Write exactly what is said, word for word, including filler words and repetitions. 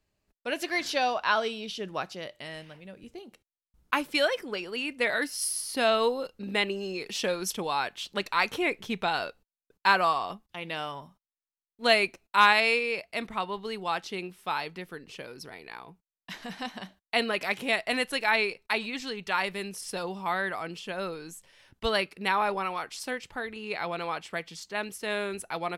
But it's a great show. Allie, you should watch it and let me know what you think. I feel like lately there are so many shows to watch. Like, I can't keep up at all. I know. Like, I am probably watching five different shows right now. And, like, I can't. And it's like I, I usually dive in so hard on shows. But, like, now I want to watch Search Party. I want to watch Righteous Gemstones. I want to